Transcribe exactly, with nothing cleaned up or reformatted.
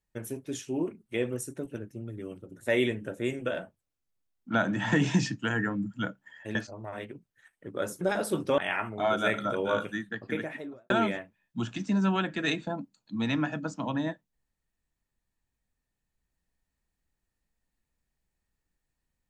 من ست شهور جايبة ستة وتلاتين مليون. طب متخيل انت فين بقى؟ لا دي حقيقة شكلها جامدة، لا. حلو معايا. يبقى اسمها سلطان يا عم، اه لا ومزاج لا، ده دوار. دي ده كده وكده كده. حلوة قوي انا يعني. مشكلتي انا زي ما بقول لك كده، ايه فاهم، منين ما احب اسمع اغنيه